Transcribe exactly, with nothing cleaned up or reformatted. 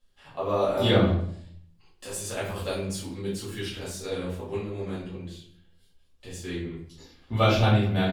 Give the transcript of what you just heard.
Aber ähm, Ja. das ist einfach dann zu, mit zu viel Stress äh, verbunden im Moment und deswegen. Wahrscheinlich merkt